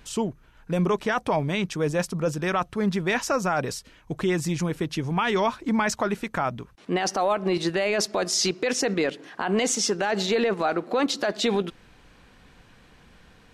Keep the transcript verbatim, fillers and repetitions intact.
Sul lembrou que atualmente o Exército Brasileiro atua em diversas áreas, o que exige um efetivo maior e mais qualificado. Nesta ordem de ideias pode-se perceber a necessidade de elevar o quantitativo do